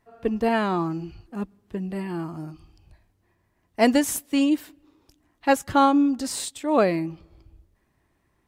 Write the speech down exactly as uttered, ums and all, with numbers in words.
Up and down, up and down. And this thief has come destroying.